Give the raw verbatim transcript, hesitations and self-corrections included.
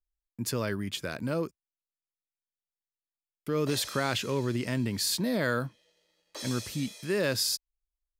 until I reach that note. Throw this crash over the ending snare and repeat this